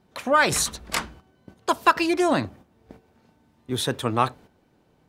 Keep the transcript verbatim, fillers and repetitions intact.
Christ! What the fuck are you doing? You said to knock